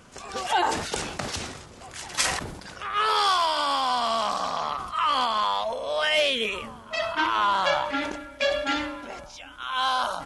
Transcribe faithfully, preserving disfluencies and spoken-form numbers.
Oh, lady. Oh. Bitch. Oh.